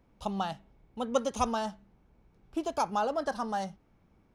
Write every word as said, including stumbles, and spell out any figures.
ทำไมมันมันจะทำไมพี่จะกลับมาแล้วมันจะทำไม